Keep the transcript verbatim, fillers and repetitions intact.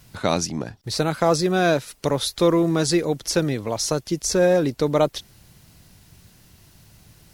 nacházíme? My se nacházíme v prostoru mezi obcemi Vlasatice, Litobratří